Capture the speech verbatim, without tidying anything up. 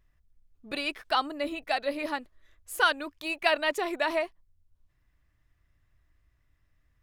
Break ਕੰਮ ਨਹੀਂ ਕਰ ਰਹੇ ਹਨ। ਸਾਨੂੰ ਕੀ ਕਰਨਾ ਚਾਹੀਦਾ ਹੈ?